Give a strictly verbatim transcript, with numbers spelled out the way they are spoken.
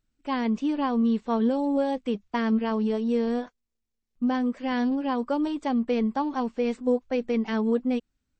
การที่เรามี ฟอลโลเวอร์ ติดตามเราเยอะๆบางครั้งเราก็ไม่จำเป็นต้องเอา เฟซบุ๊ก ไปเป็นอาวุธใน